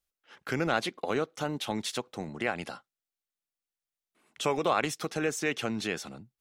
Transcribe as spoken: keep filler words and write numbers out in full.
그는 아직 어엿한 정치적 동물이 아니다. 적어도 아리스토텔레스의 견지에서는